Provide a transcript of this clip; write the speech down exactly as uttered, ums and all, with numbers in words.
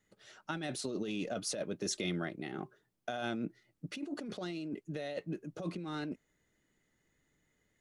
I'm absolutely upset with this game right now. Um, people complain that Pokemon